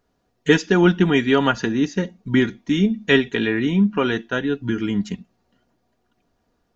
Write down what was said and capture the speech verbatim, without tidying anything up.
Este último idioma se dice: "Wir sind el Galerie Proletariat Berlin".